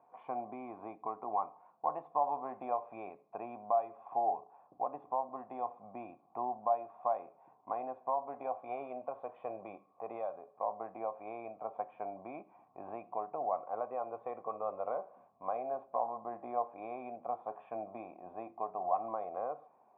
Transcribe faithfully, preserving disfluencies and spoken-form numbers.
B is equal to one. What is probability of A? three by four. What is probability of B? two by five. Minus probability of A intersection B. தெரியாது. Probability of A intersection B is equal to one. எல்லாத்தையும் அந்த side கொண்டு வந்துடுறேன். Minus probability of A intersection B is equal to one minus